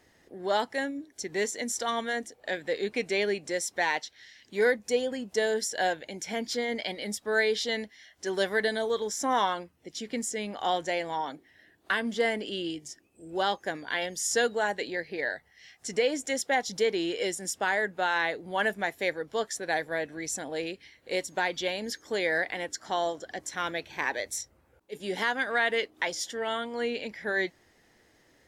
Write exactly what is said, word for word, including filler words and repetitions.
Welcome to this installment of the Uka Daily Dispatch, your daily dose of intention and inspiration delivered in a little song that you can sing all day long. I'm Jen Eads. Welcome. I am so glad that you're here. Today's dispatch ditty is inspired by one of my favorite books that I've read recently. It's by James Clear, and it's called Atomic Habits. If you haven't read it, I strongly encourage